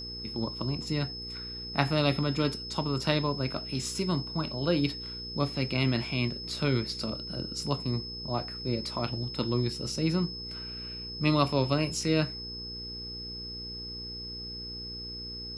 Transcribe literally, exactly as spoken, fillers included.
before Valencia. Atletico Madrid, top of the table, they got a seven-point lead with their game in hand too, so it's looking like their title to lose this season. Meanwhile for Valencia,